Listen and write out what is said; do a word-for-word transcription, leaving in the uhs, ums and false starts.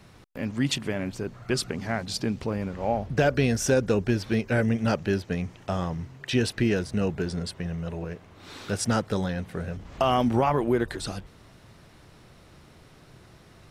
and reach advantage that Bisping had, just didn't play in at all. That being said, though, Bisping, I mean, not Bisping, um, G S P has no business being a middleweight. That's not the land for him. Um, Robert Whitaker's odd.